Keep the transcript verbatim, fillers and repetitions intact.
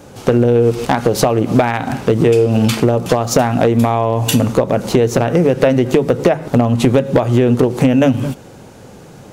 từ lơ à cửa sau lì ba để dương lơ co sang ấy màu mình có bật chia sẻ về tên thì chụp bật chắc nòng chỉ vật bỏ dương cục kia nâng